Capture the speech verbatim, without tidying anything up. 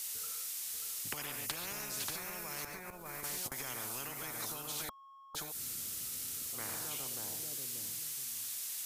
But it does feel like we got a little bit closer to another match.